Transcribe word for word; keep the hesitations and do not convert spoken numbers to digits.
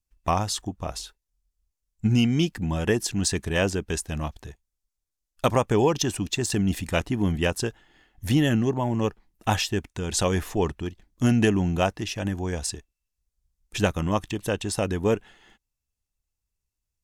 pas cu pas. Nimic măreț nu se creează peste noapte. Aproape orice succes semnificativ în viață vine în urma unor așteptări sau eforturi îndelungate și anevoioase. Și dacă nu accepți acest adevăr,